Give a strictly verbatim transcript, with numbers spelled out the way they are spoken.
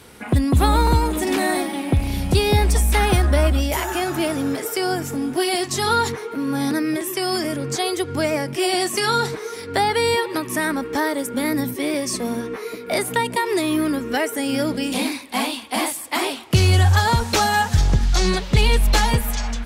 And wrong tonight. Yeah, I'm just saying, baby, I can really miss you if I'm with you. And when I miss you, it'll change the way I kiss you. Baby, you know time apart is beneficial. It's like I'm the universe and you'll be N A S A. Get up, world, on my knees first.